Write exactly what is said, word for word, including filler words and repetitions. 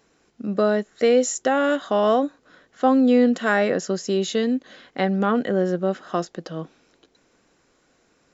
Bethesda Hall Fong Yun Thai Association and Mount Elizabeth Hospital